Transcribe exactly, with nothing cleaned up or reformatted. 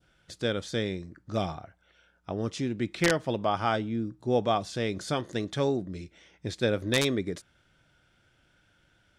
instead of saying God. I want you to be careful about how you go about saying something told me instead of naming it.